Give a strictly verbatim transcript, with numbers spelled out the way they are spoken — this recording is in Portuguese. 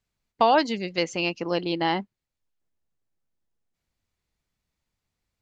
pode viver sem aquilo ali, né?